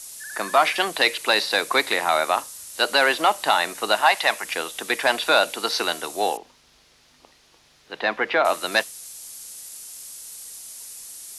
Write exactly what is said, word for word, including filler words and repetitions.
Combustion takes place so quickly, however, that there is not time for the high temperatures to be transferred to the cylinder wall. The temperature of the metal